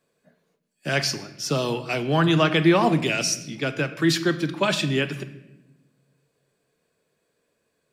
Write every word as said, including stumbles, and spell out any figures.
Excellent. So I warn you, like I do all the guests, you got that pre-scripted question you had to think.